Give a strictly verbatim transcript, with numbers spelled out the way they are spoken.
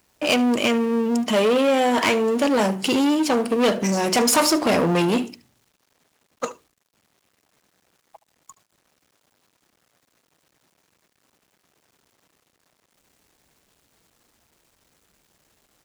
Em em thấy ờ, anh rất là kỹ trong cái việc ờ, chăm sóc sức khỏe của mình ấy.